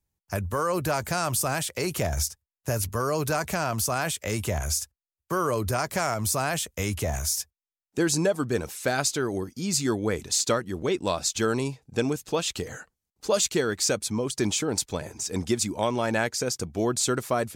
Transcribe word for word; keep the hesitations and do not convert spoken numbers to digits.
at burrow.com slash ACAST. That's burrow.com slash ACAST. burrow.com slash ACAST. There's never been a faster or easier way to start your weight loss journey than with PlushCare. PlushCare accepts most insurance plans and gives you online access to board-certified